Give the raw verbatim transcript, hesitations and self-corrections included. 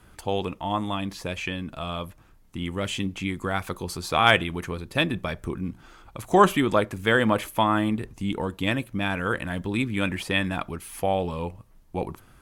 told an online session of the Russian Geographical Society, which was attended by Putin, of course, we would like to very much find the organic matter, and I believe you understand that would follow what would